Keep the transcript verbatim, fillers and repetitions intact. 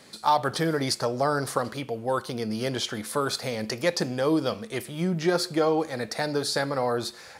opportunities to learn from people working in the industry firsthand, to get to know them. If you just go and attend those seminars,